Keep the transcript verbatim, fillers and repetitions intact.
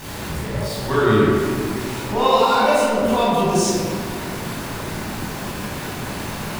Yes. Where are you? Well, I got some problems with this.